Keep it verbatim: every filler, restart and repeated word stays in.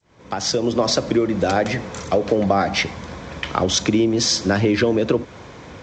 Passamos nossa prioridade ao combate aos crimes na região metropolitana.